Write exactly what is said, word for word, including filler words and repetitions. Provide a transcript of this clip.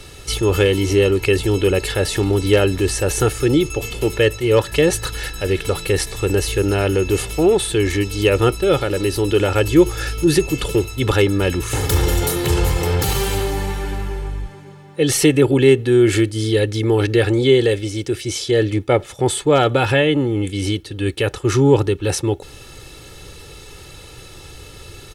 Réalisée à l'occasion de la création mondiale de sa symphonie pour trompette et orchestre avec l'Orchestre National de France, jeudi à vingt heures à la Maison de la Radio, nous écouterons Ibrahim Malouf. Elle s'est déroulée de jeudi à dimanche dernier, la visite officielle du pape François à Bahreïn, une visite de quatre jours, déplacement